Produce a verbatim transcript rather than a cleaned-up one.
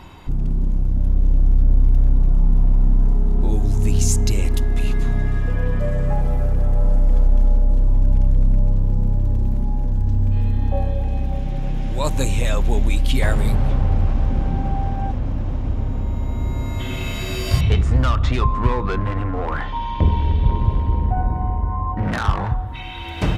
All these dead people. What the hell were we carrying? It's not your problem anymore. Now,